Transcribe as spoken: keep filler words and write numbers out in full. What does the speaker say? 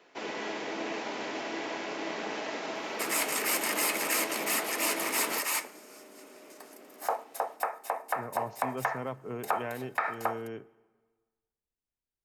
Ya aslında Serap, e, yani e,